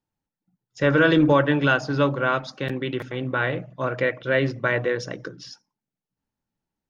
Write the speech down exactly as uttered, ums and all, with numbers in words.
Several important classes of graphs can be defined by or characterized by their cycles.